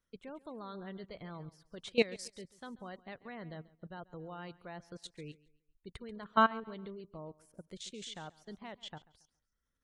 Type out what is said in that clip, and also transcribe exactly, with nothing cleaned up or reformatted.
He drove along under the elms, which here stood somewhat at random about the wide grassless street, between the high windowy bulks of the shoe shops and hat shops.